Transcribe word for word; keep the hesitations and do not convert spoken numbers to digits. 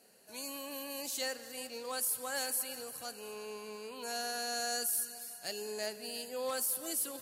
من شر الوسواس الخناس الذي يوسوس